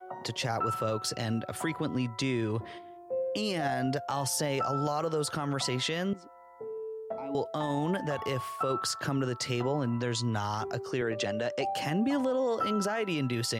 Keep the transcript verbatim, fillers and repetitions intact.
to chat with folks, and frequently do. And I'll say a lot of those conversations, I will own that if folks come to the table and there's not a clear agenda, it can be a little anxiety inducing.